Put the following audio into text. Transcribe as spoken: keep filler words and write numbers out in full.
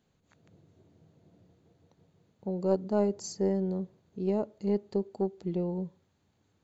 угадай цену я эту куплю